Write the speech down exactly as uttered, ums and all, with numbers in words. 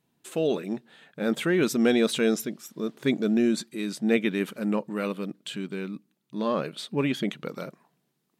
falling, and three was that many Australians think think the news is negative and not relevant to their lives. What do you think about that?